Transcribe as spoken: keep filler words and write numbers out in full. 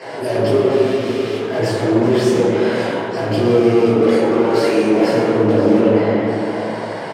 a que a descubrirse, a que, por ejemplo, si vas a preguntar